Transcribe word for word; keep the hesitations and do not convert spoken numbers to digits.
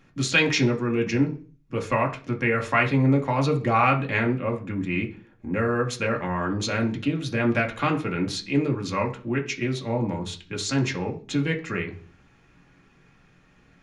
The sanction of religion, the thought that they are fighting in the cause of God and of duty, nerves their arms and gives them that confidence in the result which is almost essential to victory.